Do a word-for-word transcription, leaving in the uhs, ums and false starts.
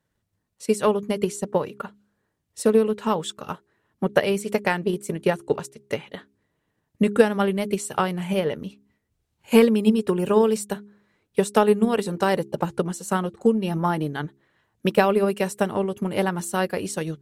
Siis ollut netissä poika. Se oli ollut hauskaa, mutta ei sitäkään viitsinyt jatkuvasti tehdä. Nykyään mä olin netissä aina Helmi. Helmi-nimi tuli roolista, josta olin nuorison taidetapahtumassa saanut kunnian maininnan, mikä oli oikeastaan ollut mun elämässä aika iso juttu.